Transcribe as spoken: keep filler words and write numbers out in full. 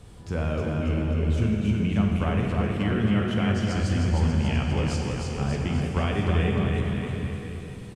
Uh, we shouldn't meet on Friday, but here in the Archdiocese of Saint Paul in Minneapolis, uh, being Friday today,